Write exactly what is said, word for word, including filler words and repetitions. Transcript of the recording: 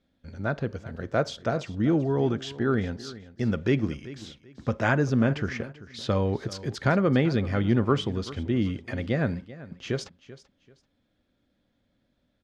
and that type of thing, right? That's that's real world experience in the big leagues. But that is a mentorship. So it's it's kind of amazing how universal this can be. And again, just